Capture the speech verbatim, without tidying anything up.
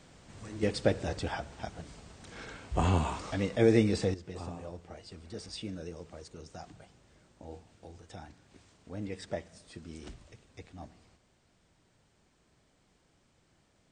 when do you expect that to ha happen? Ah. I mean, everything you say is based ah. on the oil price. If you just assume that the oil price goes that way all, all the time, when do you expect to be e economic?